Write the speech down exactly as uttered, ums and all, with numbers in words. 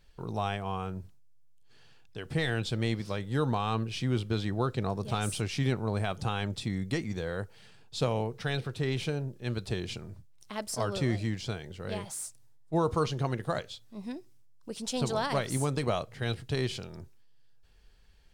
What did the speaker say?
rely on their parents, and maybe like your mom, she was busy working all the yes. time, so she didn't really have time to get you there. So transportation, invitation Absolutely. Are two huge things, right? Yes. For a person coming to Christ. Mm-hmm. We can change so, lives. Right. You wouldn't think about transportation.